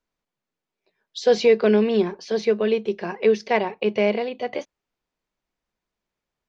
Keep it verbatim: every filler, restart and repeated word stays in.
Sozioekonomia, soziopolitika, euskara eta errealitate zabaletan.